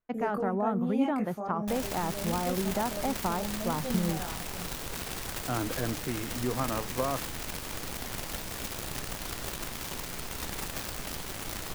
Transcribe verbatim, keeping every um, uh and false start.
Check out our long read on this topic at yle.fi slash news. And M P Johanna Waas